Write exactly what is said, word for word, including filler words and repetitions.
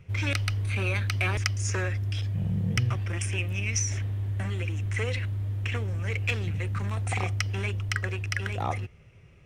P T S søk. Appelsinjuice. En liter. Kroner elleve komma tre. Legg og legg.